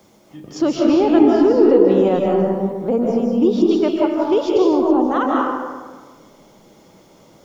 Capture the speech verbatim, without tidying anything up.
zur schweren Sünde werden, wenn sie wichtige Verpflichtungen vernachlässigen.